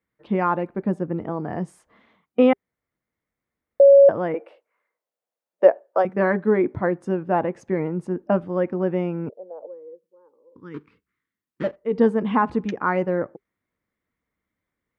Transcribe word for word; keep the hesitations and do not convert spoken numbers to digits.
chaotic because of an illness. And like there, like there are great parts of that experience of like living in that way as well. Like it, it doesn't have to be either.